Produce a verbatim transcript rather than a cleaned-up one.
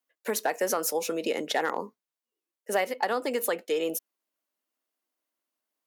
perspectives on social media in general. Because I, th- I don't think it's like dating